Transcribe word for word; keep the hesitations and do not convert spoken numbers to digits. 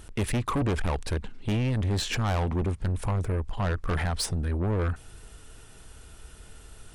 If he could have helped it, he and his child would have been farther apart perhaps than they were.